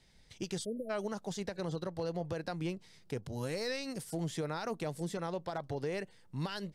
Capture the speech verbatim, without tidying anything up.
y que son algunas cositas que nosotros podemos ver también que pueden funcionar o que han funcionado para poder mantener